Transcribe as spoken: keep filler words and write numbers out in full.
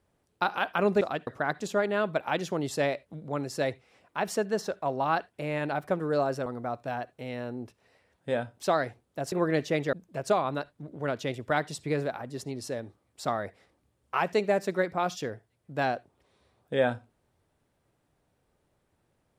I, I don't think I practice right now, but I just want to say, want to say, I've said this a lot, and I've come to realize I'm wrong about that. And yeah, sorry, that's we're going to change our. That's all. I'm not. We're not changing practice because of it. I just need to say I'm sorry. I think that's a great posture. That. Yeah.